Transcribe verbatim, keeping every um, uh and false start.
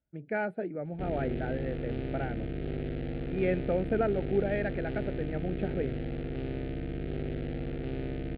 mi casa y vamos a bailar desde temprano. Y entonces la locura era que la casa tenía muchas velas.